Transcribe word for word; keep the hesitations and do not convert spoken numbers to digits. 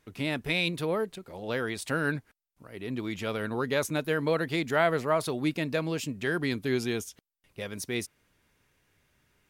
The campaign tour took a hilarious turn right into each other, and we're guessing that their motorcade drivers are also weekend demolition derby enthusiasts. Kevin Spacey